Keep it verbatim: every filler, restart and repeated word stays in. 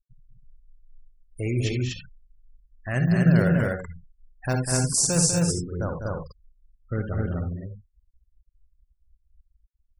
Asia and America have successfully developed her domain.